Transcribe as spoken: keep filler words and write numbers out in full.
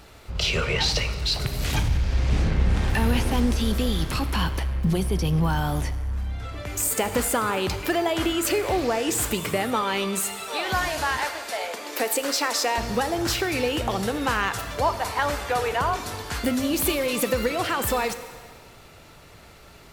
Curious things. O S N T V pop-up Wizarding World. Step aside for the ladies who always speak their minds. You lie about everything. Putting Cheshire well and truly on the map. What the hell's going on? The new series of The Real Housewives